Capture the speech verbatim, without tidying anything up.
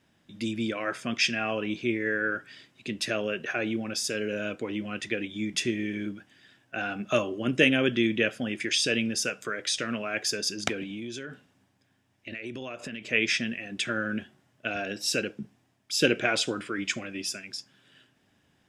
D V R functionality here. You can tell it how you want to set it up, whether you want it to go to YouTube. Um, oh, one thing I would do definitely if you're setting this up for external access is go to User, enable authentication, and turn uh, set a set a password for each one of these things.